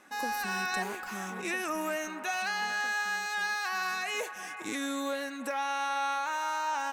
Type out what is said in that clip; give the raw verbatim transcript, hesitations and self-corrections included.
You and I, you and I.